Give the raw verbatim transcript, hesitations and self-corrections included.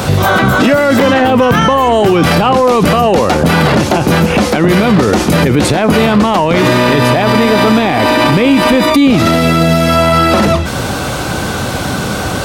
You're going to have a ball with Tower of Power. And remember, if it's happening on Maui, it's happening at the M A C, May fifteenth.